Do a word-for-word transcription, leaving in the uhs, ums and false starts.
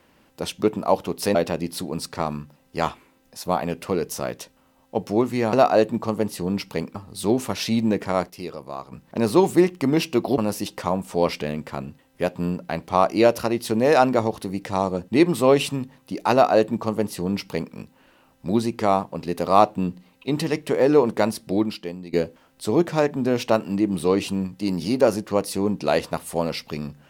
Das spürten auch Dozenten, die zu uns kamen. Ja, es war eine tolle Zeit. Obwohl wir alle alten Konventionen sprengten, so verschiedene Charaktere waren. Eine so wild gemischte Gruppe, man es sich kaum vorstellen kann. Wir hatten ein paar eher traditionell angehauchte Vikare, neben solchen, die alle alten Konventionen sprengten. Musiker und Literaten, Intellektuelle und ganz Bodenständige. Zurückhaltende standen neben solchen, die in jeder Situation gleich nach vorne springen.